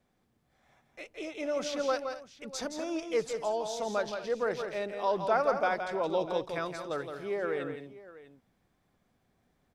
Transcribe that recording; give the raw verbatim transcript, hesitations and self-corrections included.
You know, Sheila, to me, it's all so much gibberish, and I'll dial it back to a local councillor here in